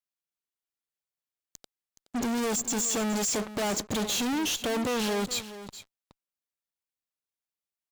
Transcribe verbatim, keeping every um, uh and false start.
двести семьдесят пять причин, чтобы жить.